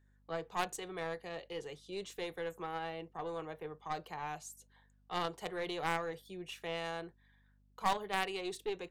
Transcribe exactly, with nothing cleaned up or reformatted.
Like, Pod Save America is a huge favorite of mine, probably one of my favorite podcasts. Um, TED Radio Hour, a huge fan. Call Her Daddy, I used to be a big